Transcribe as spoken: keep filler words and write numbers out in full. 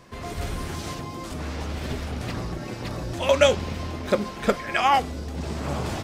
Oh no! Come, come, no!